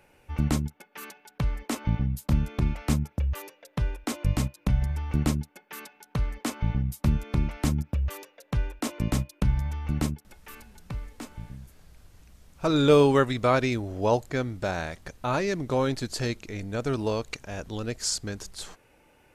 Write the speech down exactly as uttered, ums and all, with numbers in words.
Hello everybody, welcome back. I am going to take another look at Linux Mint